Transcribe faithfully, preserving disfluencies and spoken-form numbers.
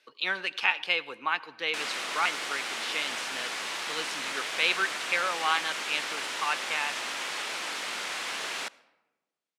Enter the Cat Cave with Michael Davis, with Brian Frick, and Shannon Smith to listen to your favorite Carolina Panthers podcast.